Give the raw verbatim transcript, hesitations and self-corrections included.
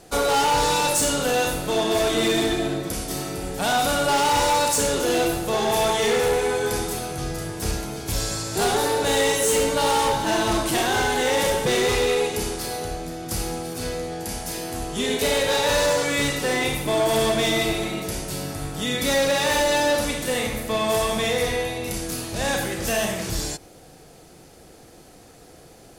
You gave everything for me. You gave everything for me. Everything.